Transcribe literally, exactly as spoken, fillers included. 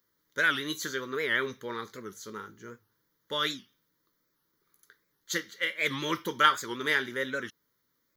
Però all'inizio secondo me è un po' un altro personaggio. Eh. Poi cioè, è, è molto bravo, secondo me a livello